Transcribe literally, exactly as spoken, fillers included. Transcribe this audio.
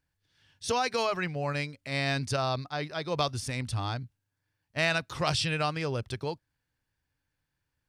So I go every morning, and um, I, I go about the same time, and I'm crushing it on the elliptical.